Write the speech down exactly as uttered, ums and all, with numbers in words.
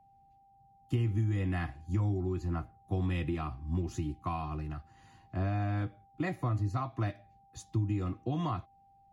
kevyenä, jouluisena komedia-musikaalina. Öö, leffa on siis Apple Studion oma